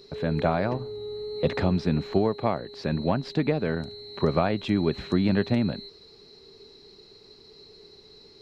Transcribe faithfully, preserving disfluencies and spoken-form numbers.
F M dial. It comes in four parts and once together provides you with free entertainment.